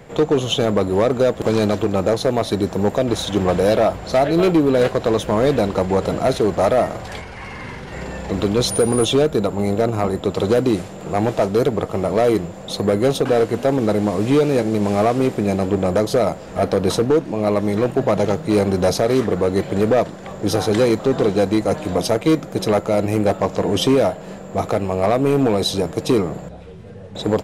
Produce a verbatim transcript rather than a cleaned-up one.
Itu khususnya bagi warga, penyandang tunadaksa masih ditemukan di sejumlah daerah. Saat ini di wilayah Kota Losmawe dan Kabupaten Aceh Utara. Tentunya setiap manusia tidak menginginkan hal itu terjadi, namun takdir berkehendak lain. Sebagian saudara kita menerima ujian yakni mengalami penyandang tunadaksa atau disebut mengalami lumpuh pada kaki yang didasari berbagai penyebab. Bisa saja itu terjadi akibat sakit, kecelakaan hingga faktor usia, bahkan mengalami mulai sejak kecil. Seperti